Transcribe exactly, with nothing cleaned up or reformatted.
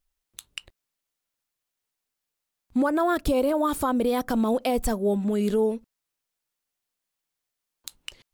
Mwana wa kere wa family ya Kamau etagwo Muiru.